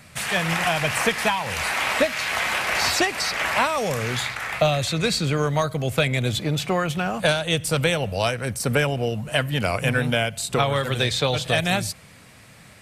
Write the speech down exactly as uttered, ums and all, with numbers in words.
And uh, about six hours. Six, six hours. Uh, so this is a remarkable thing, and is in stores now. Uh, it's available. It's available. You know, mm-hmm. internet stores. However, everything. They sell but, stuff. And has